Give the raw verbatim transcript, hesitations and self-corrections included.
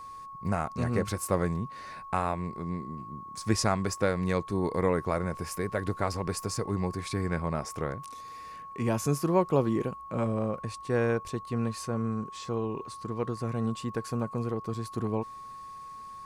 na nějaké mm-hmm. představení a vy sám byste měl tu roli klarinetisty, tak dokázal byste se ujmout ještě jiného nástroje? Já jsem studoval klavír. Uh, ještě předtím, než jsem šel studovat do zahraničí, tak jsem na konzervatoři studoval.